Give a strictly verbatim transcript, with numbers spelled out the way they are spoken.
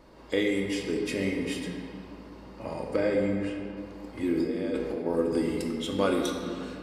age, they changed uh, values, either that or the somebody's